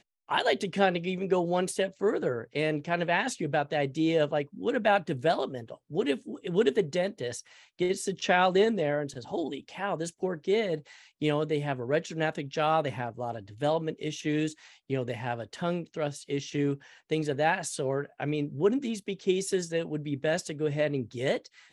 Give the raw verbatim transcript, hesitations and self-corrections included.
I'd like to kind of even go one step further and kind of ask you about the idea of like, what about developmental? What if, what if the dentist gets the child in there and says, holy cow, this poor kid, you know, they have a retrognathic jaw, they have a lot of development issues, you know, they have a tongue thrust issue, things of that sort. I mean, wouldn't these be cases that would be best to go ahead and get